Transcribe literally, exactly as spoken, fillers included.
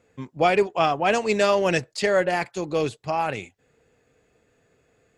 Why do uh, why don't we know when a pterodactyl goes potty?